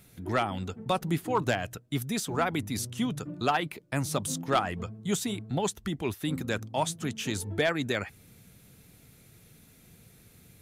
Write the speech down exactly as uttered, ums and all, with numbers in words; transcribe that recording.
ground. But before that, if this rabbit is cute, like and subscribe. You see, most people think that ostriches bury their